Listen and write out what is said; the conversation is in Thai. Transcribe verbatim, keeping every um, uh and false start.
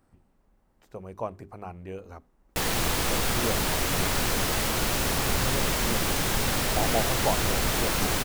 สมัยก่อนติดพนันเยอะครับมองมองก่อน